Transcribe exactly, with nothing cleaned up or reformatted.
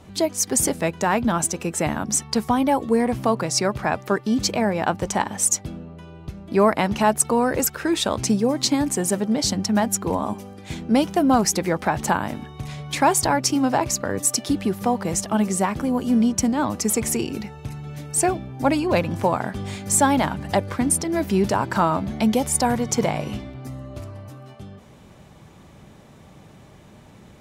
subject-specific diagnostic exams to find out where to focus your prep for each area of the test. Your MCAT score is crucial to your chances of admission to med school. Make the most of your prep time. Trust our team of experts to keep you focused on exactly what you need to know to succeed. So, what are you waiting for? Sign up at Princeton Review dot com and get started today.